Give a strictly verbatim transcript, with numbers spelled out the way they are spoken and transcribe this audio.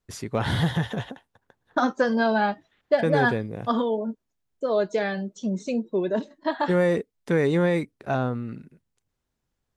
习惯。哦，真的吗？那真的那真的。哦，做我家人挺幸福的。因为对，因为嗯。